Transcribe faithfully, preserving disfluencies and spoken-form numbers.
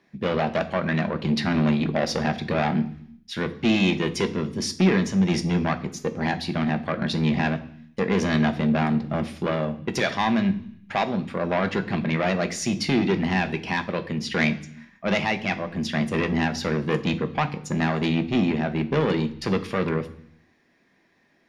build out that partner network internally, you also have to go out and sort of be the tip of the spear in some of these new markets that perhaps you don't have partners and you haven't, there isn't enough inbound of flow. It's a yep. common problem for a larger company, right? Like C two didn't have the capital constraints, or they had capital constraints. They didn't have sort of the deeper pockets. And now with E D P, you have the ability to look further